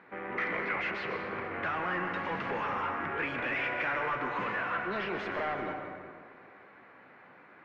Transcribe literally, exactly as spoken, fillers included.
Už má ďalšie svetlo. Talent od Boha. Príbeh Karola Duchoňa. Nežil správne.